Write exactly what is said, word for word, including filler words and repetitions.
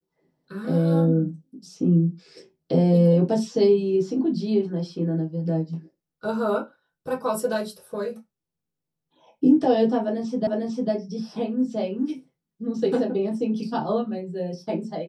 Ah. Sim. E Eh, co eu passei cinco dias na China, na verdade. Aham. Pra qual cidade tu foi? Então, eu estava na cida na cidade de Shenzhen, não sei se é bem assim que fala, mas é Shenzhen.